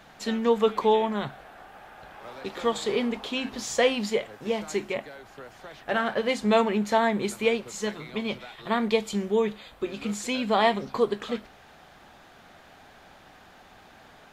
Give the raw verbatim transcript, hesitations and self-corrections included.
It's another corner. He crosses it in. The keeper saves it yet again. And I, at this moment in time, it's the eighty-seventh minute, and I'm getting worried. But you can see that I haven't cut the clip.